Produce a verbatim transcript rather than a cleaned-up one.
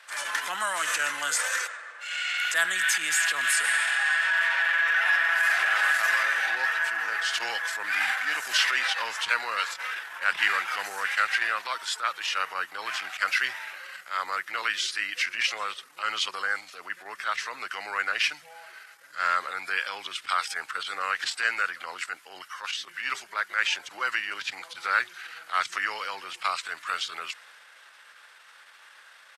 Former Eye journalist Danny T S Johnson. Let's Talk from the beautiful streets of Tamworth out here on Gomeroi country. And I'd like to start the show by acknowledging country. Um, I acknowledge the traditional owners of the land that we broadcast from, the Gomeroi Nation, um, and their elders past and present. And I extend that acknowledgement all across the beautiful Black Nation to whoever you're listening today, uh, for your elders past and present as